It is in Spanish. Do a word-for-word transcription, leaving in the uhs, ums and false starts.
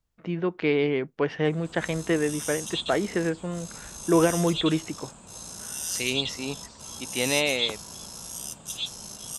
sentido que pues hay mucha gente de diferentes países, es un lugar muy turístico. Sí, sí, y tiene